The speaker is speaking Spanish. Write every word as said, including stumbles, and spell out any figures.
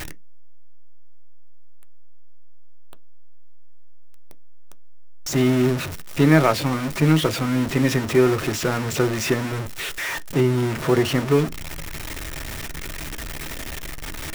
Sí, tienes razón, tienes razón y tiene sentido lo que está, me estás diciendo. Y por ejemplo,